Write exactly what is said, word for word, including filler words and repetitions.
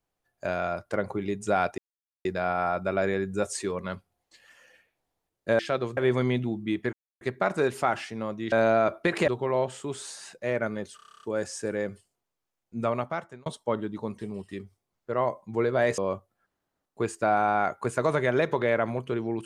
eh, tranquillizzati da, dalla realizzazione. Eh, Shadow of the avevo i miei dubbi, perché parte del fascino di eh, perché Colossus era nel suo essere, da una parte, non spoglio di contenuti, però voleva essere questa, questa cosa che all'epoca era molto rivoluzionaria,